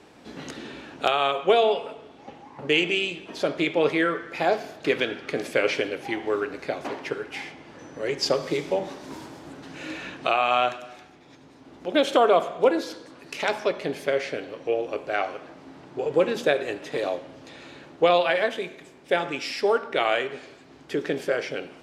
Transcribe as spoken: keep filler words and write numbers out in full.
Uh, well, maybe some people here have given confession if you were in the Catholic Church, right? Some people. Uh, we're going to start off, what is Catholic confession all about? What, what does that entail? Well, I actually found the short guide to confession